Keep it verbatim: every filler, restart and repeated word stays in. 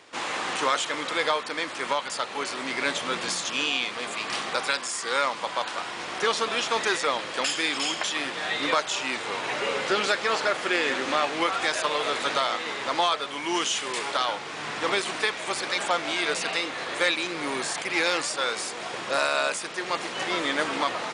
que eu acho que é muito legal também, porque evoca essa coisa do migrante nordestino, enfim, da tradição, papapá. Tem o sanduíche com tesão, que é um Beirute imbatível. Estamos aqui no Oscar Freire, uma rua que tem essa loja da, da moda, do luxo e tal. E ao mesmo tempo você tem família, você tem velhinhos, crianças, uh, você tem uma vitrine, né? Uma